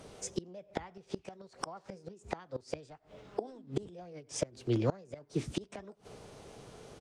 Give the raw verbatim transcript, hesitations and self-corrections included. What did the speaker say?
e metade fica nos cofres do Estado, ou seja, um bilhão e oitocentos milhões é o que fica no